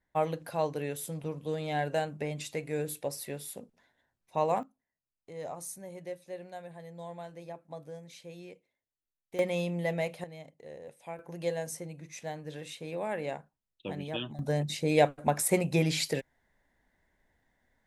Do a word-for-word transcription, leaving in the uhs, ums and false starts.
Ağırlık kaldırıyorsun, durduğun yerden bench'te göğüs basıyorsun falan. E, aslında hedeflerimden biri hani normalde yapmadığın şeyi deneyimlemek, hani e, farklı gelen seni güçlendirir şeyi var ya, Tabii hani ki. yapmadığın şeyi yapmak seni geliştirir.